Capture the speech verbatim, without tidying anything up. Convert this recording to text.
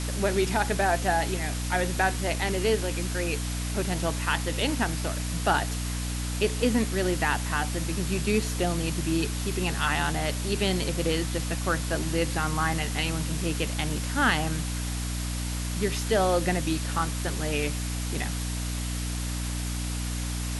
when we talk about, uh, you know, I was about to say, and it is like a great potential passive income source, but it isn't really that passive because you do still need to be keeping an eye on it, even if it is just a course that lives online and anyone can take it anytime. You're still going to be constantly, you know,